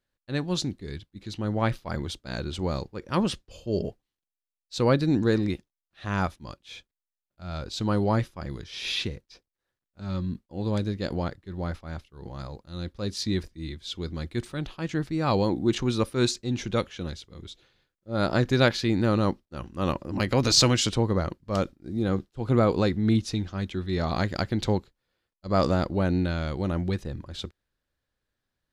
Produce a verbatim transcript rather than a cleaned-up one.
And it wasn't good because my Wi-Fi was bad as well. Like, I was poor, so I didn't really have much. Uh, so my Wi-Fi was shit. Um, although I did get wi good Wi-Fi after a while, and I played Sea of Thieves with my good friend Hydra V R, which was the first introduction, I suppose. Uh, I did actually, no, no, no, no, no, oh my god, there's so much to talk about, but, you know, talking about, like, meeting Hydra V R, I, I can talk about that when, uh, when I'm with him, I suppose.